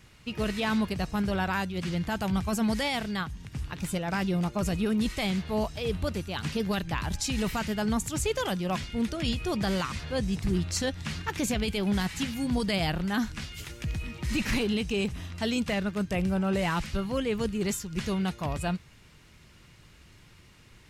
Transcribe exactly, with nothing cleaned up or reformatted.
Ricordiamo che da quando la radio è diventata una cosa moderna, anche se la radio è una cosa di ogni tempo, e potete anche guardarci. Lo fate dal nostro sito radio rock punto it o dall'app di Twitch, anche se avete una tivù moderna di quelle che all'interno contengono le app. Volevo dire subito una cosa: